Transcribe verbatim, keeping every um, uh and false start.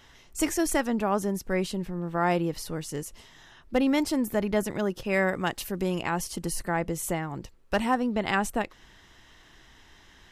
six oh seven draws inspiration from a variety of sources, but he mentions that he doesn't really care much for being asked to describe his sound. But having been asked that